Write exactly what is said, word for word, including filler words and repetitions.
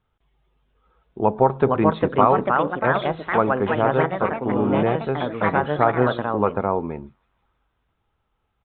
La porta principal és flanquejada per columnetes adossades lateralment.